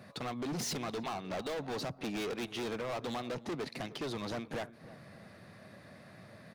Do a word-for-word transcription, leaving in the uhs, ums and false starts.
Una bellissima domanda, dopo sappi che rigirerò la domanda a te perché anch'io sono sempre a